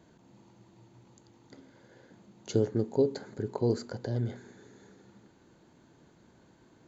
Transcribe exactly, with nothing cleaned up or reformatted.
черный кот приколы с котами